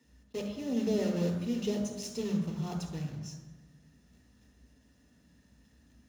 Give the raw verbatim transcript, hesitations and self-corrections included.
Yet here and there were a few jets of steam from hot springs.